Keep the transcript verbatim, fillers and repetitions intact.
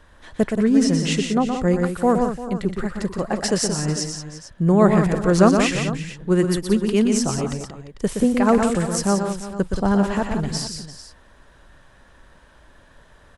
that reason should not break forth into practical exercise, nor have the presumption, with its weak insight, to think out for itself the plan of happiness.